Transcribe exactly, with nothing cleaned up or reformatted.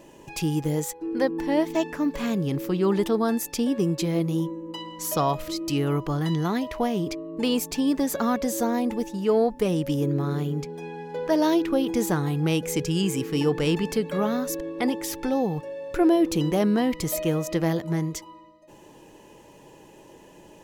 Teethers, the perfect companion for your little one's teething journey. Soft, durable and lightweight, these teethers are designed with your baby in mind. The lightweight design makes it easy for your baby to grasp and explore, promoting their motor skills development.